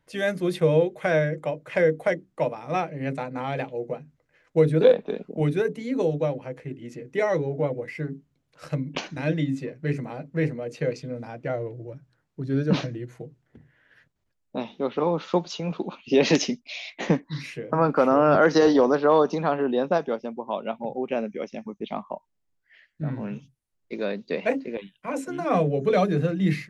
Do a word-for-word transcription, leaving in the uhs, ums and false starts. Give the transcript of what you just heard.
机缘足球快搞快快搞完了，人家咋拿了俩欧冠？我觉得，对对对，我觉得第一个欧冠我还可以理解，第二个欧冠我是很难理解，为什么为什么切尔西能拿第二个欧冠？我觉得就很离谱。哎，有时候说不清楚这些事情，是他们可能，而且有的时候经常是联赛表现不好，然后欧战的表现会非常好，然后这个对，哎，这个阿森纳我不了解他的历史，